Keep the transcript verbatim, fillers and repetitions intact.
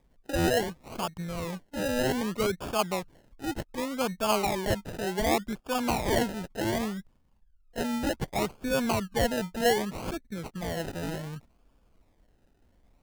Oh, Hobno, I'm in great trouble. This finger bell I left for well before my eyes is dying. And yet I feel my body blow in sickness now.